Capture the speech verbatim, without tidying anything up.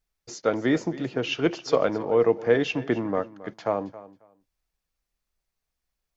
ist ein wesentlicher Schritt zu einem europäischen Binnenmarkt getan.